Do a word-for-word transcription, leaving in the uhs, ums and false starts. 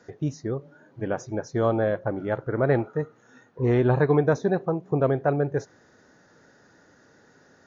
beneficio de la asignación eh, familiar permanente. Eh, las recomendaciones fundamentalmente